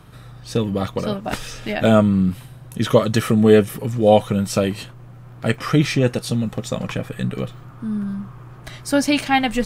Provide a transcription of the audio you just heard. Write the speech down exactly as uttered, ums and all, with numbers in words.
Silverback, whatever. Silverbacks, yeah. Um, he's got a different way of, of walking, and it's like, I appreciate that someone puts that much effort into it. Mm. So is he kind of just